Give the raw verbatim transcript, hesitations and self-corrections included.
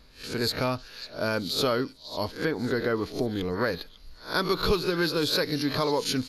for this car. Um, so I think I'm going to go with Formula Red. And because there is no secondary colour option